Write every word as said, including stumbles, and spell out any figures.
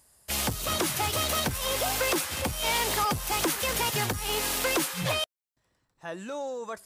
hello what's